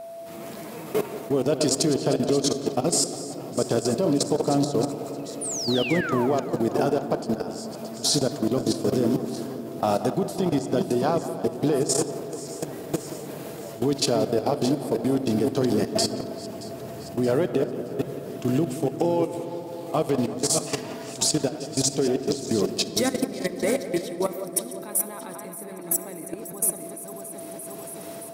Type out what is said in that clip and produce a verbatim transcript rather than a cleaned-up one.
Well, that is still a challenge also to us, but as a municipal council, we are going to work with other partners to see that we lobby for them. Uh, the good thing is that they have a place which uh, they're having for building a toilet. We are ready to look for all avenues to see that this toilet is built.